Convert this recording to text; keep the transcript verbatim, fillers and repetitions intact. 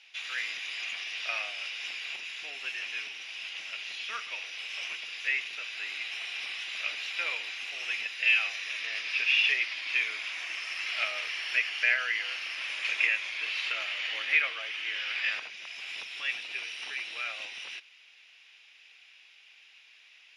string uh, folded into a circle with the base of the uh, stove holding it down, and then just shaped to uh, make a barrier against this uh, tornado right here, and the flame is doing pretty well.